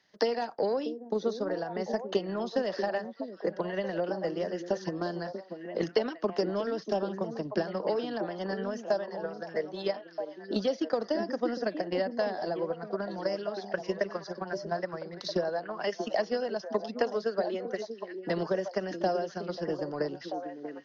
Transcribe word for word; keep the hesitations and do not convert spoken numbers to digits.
Ortega hoy puso sobre la mesa que no se dejara de poner en el orden del día de esta semana el tema porque no lo estaban contemplando. Hoy en la mañana no estaba en el orden del día. Y Jessica Ortega, que fue nuestra candidata a la gobernatura en Morelos, presidenta del Consejo Nacional de Movimiento Ciudadano, ha sido de las poquitas voces valientes de mujeres que han estado alzándose desde Morelos.